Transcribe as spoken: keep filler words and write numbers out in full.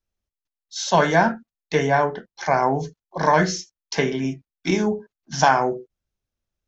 Soia, deuawd, prawf, roes, teulu, byw, ddaw.